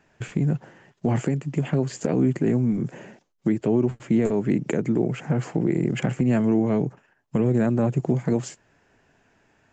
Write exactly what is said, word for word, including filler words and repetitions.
فينا، وعارفين تديهم حاجة بسيطة قوي تلاقيهم بيطوروا فيها وبيتجادلوا ومش عارف وبي... مش عارفين يعملوها و... واللي هو يا جدعان ده هتكون حاجة بسيطة.